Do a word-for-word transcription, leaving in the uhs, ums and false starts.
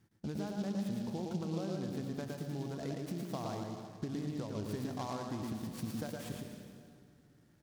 And as I've mentioned, Qualcomm alone has invested more than eighty-five billion dollars in R and D since its inception.